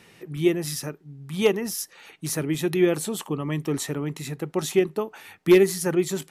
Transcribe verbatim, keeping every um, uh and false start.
Bienes y, bienes y servicios diversos con un aumento del cero coma veintisiete por ciento, bienes y servicios